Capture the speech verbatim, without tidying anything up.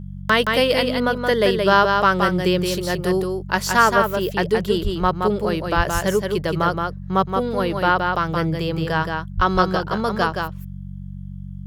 ꯃꯥꯏꯀꯩ ꯑꯅꯤꯃꯛꯇ ꯂꯩꯕ ꯄꯥꯡꯉꯟꯗꯦꯝꯁꯤꯡ ꯑꯗꯨ ꯑꯁꯥꯕ ꯐꯤ ꯑꯗꯨꯒꯤ ꯃꯄꯨꯡ ꯑꯣꯏꯕ ꯁꯔꯨꯛꯀꯤꯗꯃꯛ ꯃꯄꯨꯡ ꯑꯣꯏꯕ ꯄꯥꯡꯉꯟꯗꯦꯝꯒ ꯑꯃꯒ ꯑꯃꯒ